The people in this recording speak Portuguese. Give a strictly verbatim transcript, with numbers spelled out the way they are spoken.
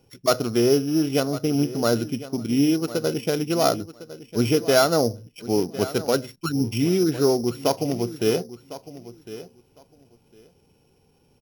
quatro vezes, já não tem muito mais o que descobrir e você vai deixar ele de lado. O G T A não. Tipo, você pode expandir o jogo só como você.